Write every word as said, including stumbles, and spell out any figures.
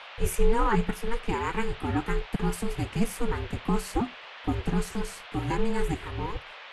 Y si no, hay personas que agarran y colocan trozos de queso mantecoso con trozos, con láminas de jamón